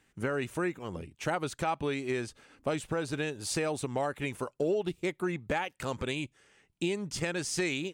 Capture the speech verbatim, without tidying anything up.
very frequently. Travis Copley is Vice President of Sales and Marketing for Old Hickory Bat Company in Tennessee.